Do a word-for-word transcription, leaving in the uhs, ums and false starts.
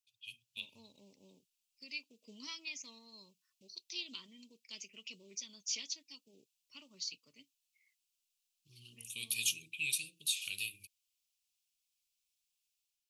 어어어어. 그리고 공항에서 뭐 호텔 많은 곳까지 그렇게 멀지 않아서 지하철 타고 바로 갈 수 있거든. 음, 거기 그래서 대중교통이 생각보다 잘 돼 있네.